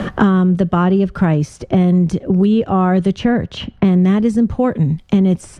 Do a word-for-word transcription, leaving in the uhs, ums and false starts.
um, the body of Christ, and we are the church, and that is important. And it's